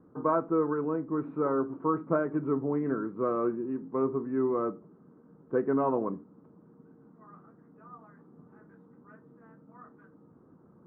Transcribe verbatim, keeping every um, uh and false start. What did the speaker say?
About to relinquish our first package of wieners. Uh, you, both of you uh, take another one.